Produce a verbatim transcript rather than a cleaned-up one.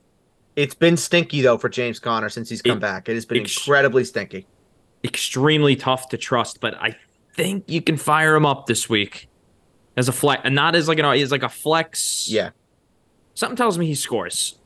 It's been stinky, though, for James Conner since he's come it, back. It has been ex- incredibly stinky. Extremely tough to trust, but I think you can fire him up this week as a flex, and not as like, you know, he's like a flex. Yeah. Something tells me he scores.